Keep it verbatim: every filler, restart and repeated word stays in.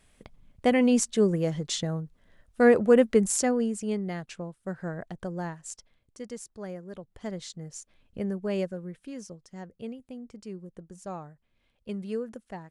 than her niece Julia had shown, for it would have been so easy and natural for her at the last to display a little pettishness in the way of a refusal to have anything to do with the bazaar, in view of the fact